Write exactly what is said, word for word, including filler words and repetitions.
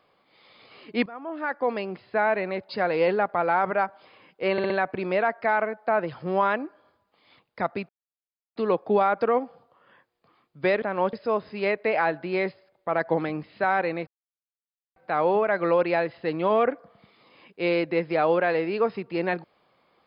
Y vamos a comenzar en este a leer la palabra en la primera carta de Juan, capítulo cuatro, versos siete al diez, para comenzar en esta hora. Gloria al Señor. Eh, desde ahora le digo, si tiene